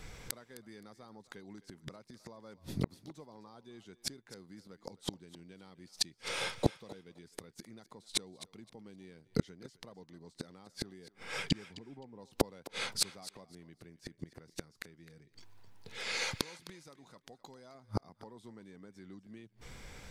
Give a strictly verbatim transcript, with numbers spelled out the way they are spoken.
Tragédie na Zámockej ulici v Bratislave vzbudzoval nádej, že cirkev vyzve k odsúdeniu nenávisti, ku ktorej vedie stret s inakosťou a pripomenie, že nespravodlivosť a násilie je v hrubom rozpore so základnými princípmi kresťanskej viery. Prosby za ducha pokoja a porozumenie medzi ľuďmi